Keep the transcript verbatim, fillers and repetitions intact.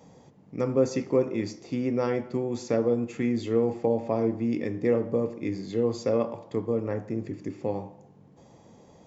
Number sequence is T nine two seven three zero four five V and date of birth is zero seven October nineteen fifty four